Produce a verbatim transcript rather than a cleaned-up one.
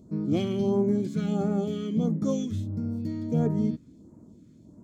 Long as I'm a ghost that he